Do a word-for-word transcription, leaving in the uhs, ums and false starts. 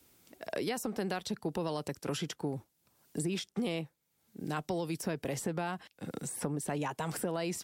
Ja som ten darček kupovala tak trošičku zištne, na polovicu aj pre seba. Som sa ja tam chcela ísť